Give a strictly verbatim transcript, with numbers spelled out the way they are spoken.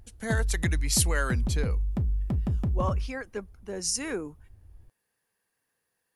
Parrots are going to be swearing too. Well, here the the zoo